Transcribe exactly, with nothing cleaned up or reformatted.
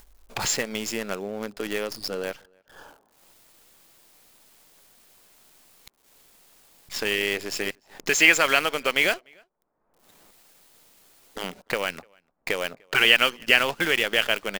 pase a mí si en algún momento llega a suceder. Sí, sí, sí. ¿Te sigues hablando con tu amiga? Mm, qué bueno, qué bueno. Pero ya no, ya no volvería a viajar con